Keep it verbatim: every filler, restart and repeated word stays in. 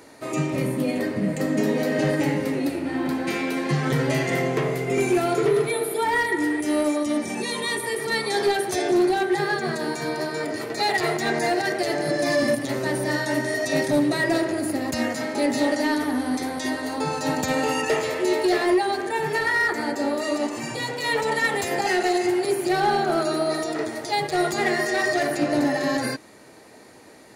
Con valor cruzar el Jordán, y que al otro lado de aquel Jordán está la bendición, que tomarás la fuerza y tomarás